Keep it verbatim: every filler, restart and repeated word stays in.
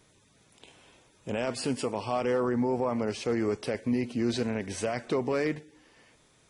In absence of a hot air removal, I'm going to show you a technique using an X-Acto blade.